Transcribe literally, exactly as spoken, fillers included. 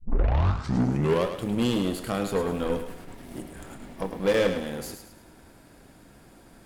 Well, to me, it's kind of, you know, awareness